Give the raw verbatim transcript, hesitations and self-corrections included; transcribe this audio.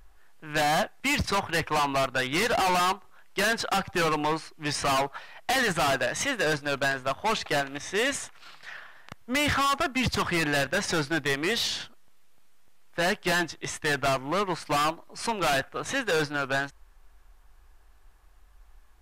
və bir çox reklamlarda yer alan gənc aktyorumuz Vüsal Əlizadə. Siz də öz növbənizdə xoş gəlmişsiniz. Meyxanada bir çox yerlərdə sözünü demiş və gənc istedadlı Ruslan Sumqayıtdır. Siz də öz növbənizdə